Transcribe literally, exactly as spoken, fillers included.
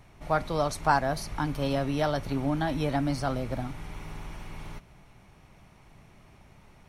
Quarto dels pares, en què hi havia la tribuna i era més alegre.